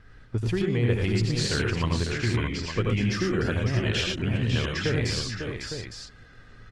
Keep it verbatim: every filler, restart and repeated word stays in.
The three made a hasty search among the trees, but the intruder had vanished and had no trace.